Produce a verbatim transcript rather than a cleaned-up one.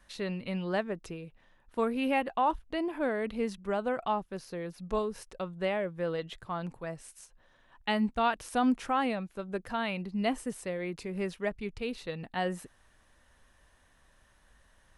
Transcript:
in levity, for he had often heard his brother officers boast of their village conquests, and thought some triumph of the kind necessary to his reputation as